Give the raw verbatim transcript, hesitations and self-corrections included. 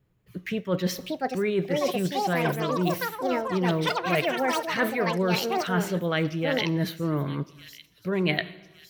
people just people just breathe this huge sigh of relief. You know, you know like have your worst possible idea in this room. Bring it.